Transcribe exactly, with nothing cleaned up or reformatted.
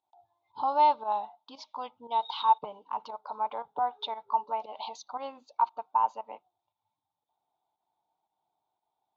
However, this could not happen until Commodore Porter completed his cruise of the Pacific.